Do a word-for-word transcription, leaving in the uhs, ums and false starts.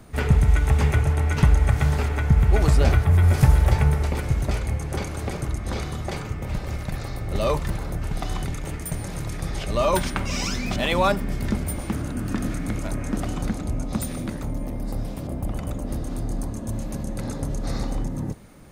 What was that? Hello? Hello? Anyone?